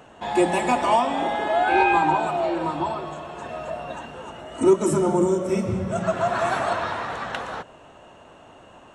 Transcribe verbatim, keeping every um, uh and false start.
Que tenga todo. El mamón, el mamón. Creo que se enamoró de ti.